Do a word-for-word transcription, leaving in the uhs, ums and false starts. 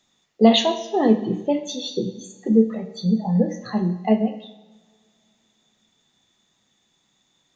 La chanson a été certifiée disque de platine en Australie avec '.